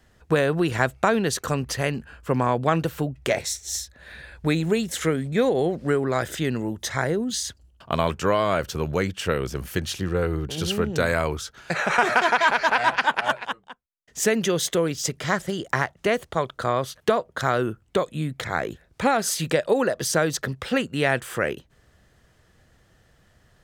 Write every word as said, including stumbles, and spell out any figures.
where we have bonus content from our wonderful guests. We read through your real-life funeral tales. And I'll drive to the Waitrose in Finchley Road just mm. for a day out. Send your stories to Kathy at death podcast dot co dot uk. Plus, you get all episodes completely ad-free.